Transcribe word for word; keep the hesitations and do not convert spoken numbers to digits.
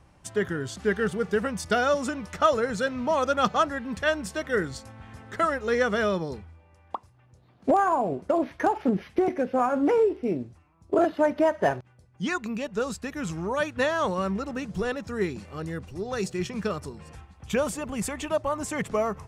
Stickers, stickers with different styles and colors and more than one hundred ten stickers. Currently available. Wow, those custom stickers are amazing. Where do I get them? You can get those stickers right now on Little Big Planet three on your PlayStation consoles. Just simply search it up on the search bar